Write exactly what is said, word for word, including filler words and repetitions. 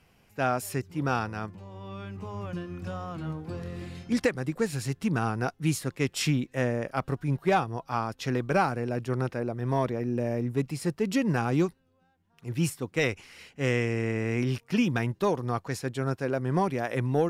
questa settimana. Il tema di questa settimana, visto che ci eh, appropinquiamo a celebrare la giornata della memoria il, il ventisette gennaio, visto che eh, il clima intorno a questa giornata della memoria è molto